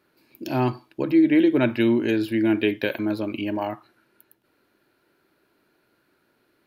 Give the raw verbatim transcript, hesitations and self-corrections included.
Uh, what you're really going to do is we're going to take the Amazon E M R.